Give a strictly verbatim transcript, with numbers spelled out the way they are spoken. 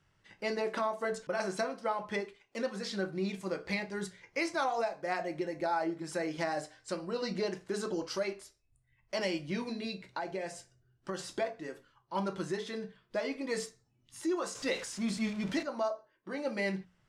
in their conference, but as a seventh round pick in a position of need for the Panthers, it's not all that bad to get a guy you can say has some really good physical traits and a unique, I guess, perspective on the position that you can just see what sticks. You, you, you pick him up, bring him in,